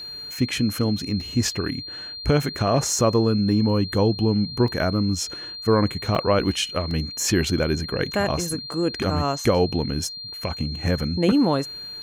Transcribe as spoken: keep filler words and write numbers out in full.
fiction films in history. Perfect cast: Sutherland, Nimoy, Goldblum, Brooke Adams, Veronica Cartwright, which, I mean, seriously, that is a great that cast. That is a good I cast. Mean, Goldblum is fucking heaven. Nimoy's